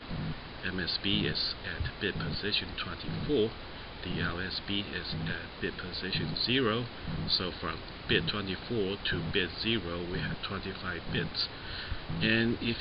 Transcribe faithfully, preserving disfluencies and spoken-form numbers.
M S B is at bit position twenty-four, the L S B is at bit position zero, so from bit twenty-four to bit zero we have twenty-five bits. And if